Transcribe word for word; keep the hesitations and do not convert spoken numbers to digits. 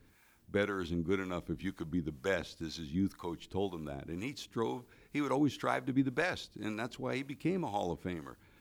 better isn't good enough if you could be the best, as his youth coach told him that. And he strove, he would always strive to be the best, and that's why he became a Hall of Famer.